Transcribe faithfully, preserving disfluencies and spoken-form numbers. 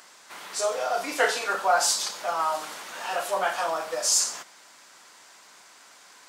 So a V thirteen request um, had a format kind of like this.